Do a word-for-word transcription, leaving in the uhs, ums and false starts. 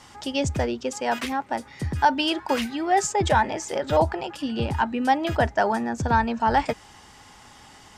कि किस तरीके से अब यहाँ पर अबीर को यूएस से जाने से रोकने के लिए अभिमन्यु करता हुआ नजर आने वाला है।